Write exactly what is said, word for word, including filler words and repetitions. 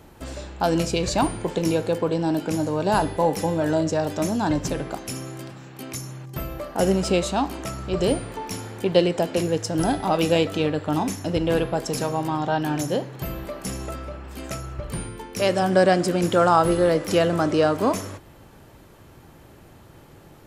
അതിനുശേഷം പുട്ടിൻ്റെയൊക്കെ പൊടി നനയ്ക്കുന്നത് പോലെ അല്പം ഉപ്പും വെള്ളവും ചേർത്തൊന്ന് നനച്ചെടുക്കാം. അതിനുശേഷം ഇത് ഇഡ്ഡലി തട്ടിൽ വെച്ചൊന്ന് ആവി കയറ്റിയെടുക്കണം. ഇതിൻ്റെ ഒരു പച്ചച്ചുവ മാറാനാണിത്. ഏതാണ്ട് ഒരു അഞ്ച് മിനിറ്റോളം ആവി കയറ്റിയാൽ മതിയാകും.